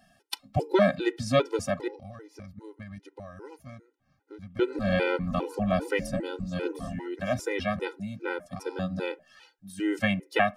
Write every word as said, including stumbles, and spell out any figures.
Pourquoi l'épisode va s'appeler Or, ça se move maybe Jabari Rothan. Euh, dans le fond, la fin de semaine euh, du, de la Saint-Jean dernier, la fin de semaine euh, du vingt-quatre